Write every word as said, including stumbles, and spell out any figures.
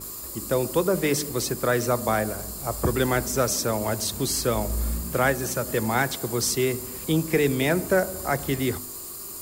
Então, toda vez que você traz à baila a problematização, a discussão, traz essa temática, você incrementa aquele